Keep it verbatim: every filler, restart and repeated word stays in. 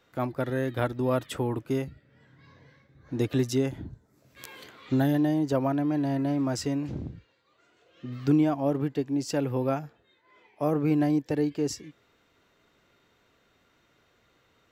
काम कर रहे हैं, घर द्वार छोड़ के। देख लीजिए, नए नए ज़माने में नए नए मशीन, दुनिया और भी टेक्निकल होगा और भी नई तरीके से